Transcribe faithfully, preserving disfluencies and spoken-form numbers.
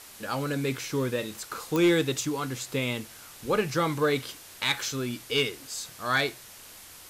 And I want to make sure that it's clear that you understand what a drum break actually is. Alright?